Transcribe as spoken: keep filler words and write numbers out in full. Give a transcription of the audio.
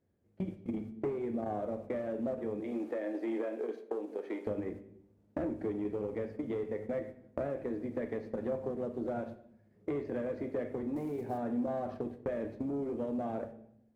Kicsi témára kell nagyon intenzíven összpontosítani. Nem könnyű dolog ez, figyeljétek meg, ha elkezditek ezt a gyakorlatozást, észreveszitek, hogy néhány másodperc múlva már